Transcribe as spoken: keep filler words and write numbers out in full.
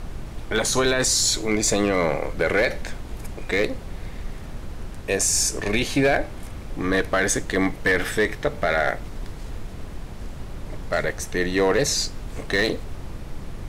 La suela es un diseño de red, ok. Es rígida, me parece que perfecta para para exteriores, ok.